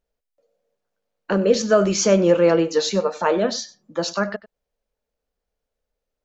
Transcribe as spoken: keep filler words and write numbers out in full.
A més del disseny i realització de falles, destaca